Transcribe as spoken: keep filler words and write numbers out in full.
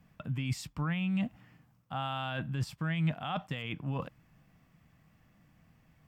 the spring, uh, the spring update will.